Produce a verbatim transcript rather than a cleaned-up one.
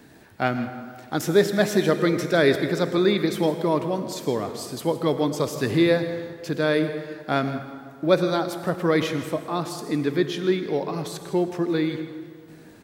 Um, and so this message I bring today is because I believe it's what God wants for us. It's what God wants us to hear today, um, whether that's preparation for us individually or us corporately.